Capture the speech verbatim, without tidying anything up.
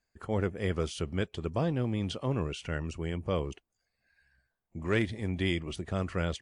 The court of Ava submit to the by no means onerous terms we imposed. Great, indeed, was the contrast